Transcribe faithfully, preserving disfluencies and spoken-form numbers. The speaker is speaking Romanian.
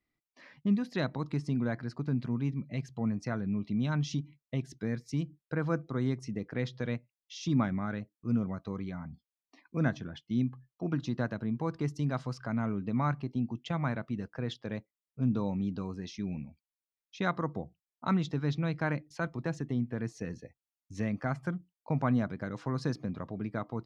Industria podcastingului a crescut într-un ritm exponențial în ultimii ani și experții prevăd proiecții de creștere și mai mare în următorii ani. În același timp, publicitatea prin podcasting a fost canalul de marketing cu cea mai rapidă creștere în două mii douăzeci și unu. Și apropo, am niște vești noi care s-ar putea să te intereseze. Zencastr, compania pe care o folosesc pentru a publica